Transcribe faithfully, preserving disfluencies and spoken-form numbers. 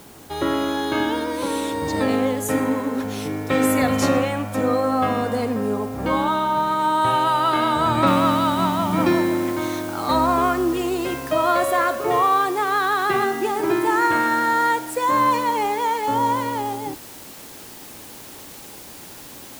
Gesù, tu sei al centro del mio cuore, ogni cosa buona viene da te.